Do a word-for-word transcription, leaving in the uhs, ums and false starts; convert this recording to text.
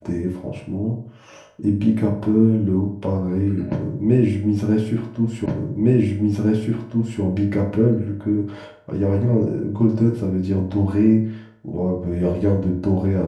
Et franchement. Et Big Apple, euh, pareil. euh, Mais je miserais surtout sur, mais je miserais surtout sur Big Apple, vu que il y a rien. euh, Golden, ça veut dire doré. Ouais, il n'y a rien de doré